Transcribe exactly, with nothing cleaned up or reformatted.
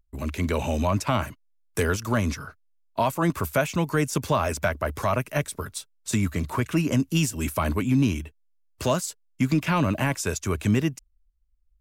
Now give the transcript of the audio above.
everyone can go home on time. There's Grainger, offering professional-grade supplies backed by product experts so you can quickly and easily find what you need. Plus, you can count on access to a committed